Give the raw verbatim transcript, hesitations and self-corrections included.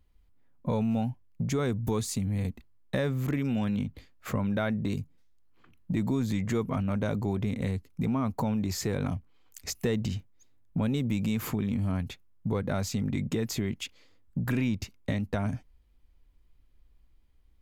Omo, joy burst him head. Every morning from that day, the goats dey drop another golden egg. The man come dey sell am steady. Money begin full him hand, but as him dey get rich, greed enter.